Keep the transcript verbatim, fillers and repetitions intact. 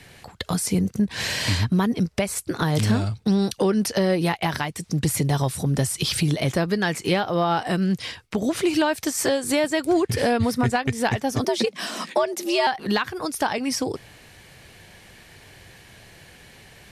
gut aussehenden mhm. Mann im besten Alter. Ja. Und äh, ja, er reitet ein bisschen darauf rum, dass ich viel älter bin als er, aber ähm, beruflich läuft es äh, sehr, sehr gut, äh, muss man sagen, dieser Altersunterschied. Und wir lachen uns da eigentlich so